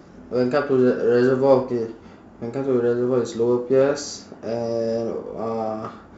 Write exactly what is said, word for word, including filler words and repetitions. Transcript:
when come to the reservoir okay when come to the reservoir is lower Peirce and uh